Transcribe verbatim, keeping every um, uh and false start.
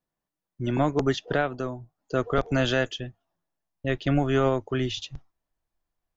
"Nie mogą być prawdą te okropne rzeczy, jakie mówił o okuliście."